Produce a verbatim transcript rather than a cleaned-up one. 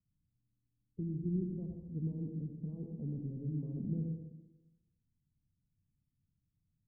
Yn juni brocht de man in frou om it libben mei in mes.